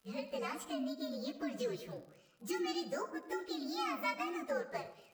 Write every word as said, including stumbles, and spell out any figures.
گھر تلاش کرنے کے لیے پرجوش ہوں جو میرے دو کتوں کے لیے آزادانہ طور پر